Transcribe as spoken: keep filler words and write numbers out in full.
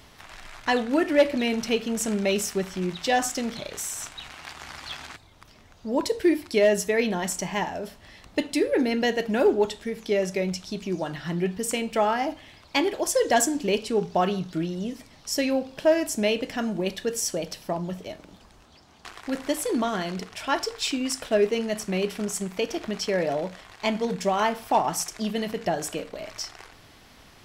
I would recommend taking some mace with you just in case. Waterproof gear is very nice to have, but do remember that no waterproof gear is going to keep you one hundred percent dry, and it also doesn't let your body breathe, so your clothes may become wet with sweat from within. With this in mind, try to choose clothing that's made from synthetic material and will dry fast even if it does get wet.